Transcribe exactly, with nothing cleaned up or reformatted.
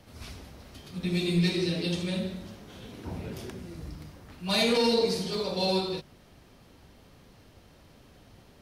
Good evening, ladies and gentlemen. My role is to talk about